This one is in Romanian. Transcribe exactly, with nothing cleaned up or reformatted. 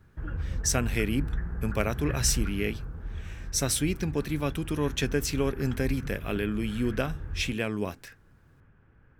Sanherib, împăratul Asiriei, s-a suit împotriva tuturor cetăților întărite ale lui Iuda și le-a luat.